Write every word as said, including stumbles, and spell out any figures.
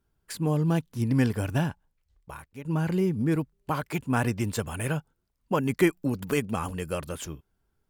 मलमा किनमेल गर्दा पाकेटमारले मेरो पाकेट मारिदिन्छ भनेर म निकै उद्वेगमा आउने गर्दछु।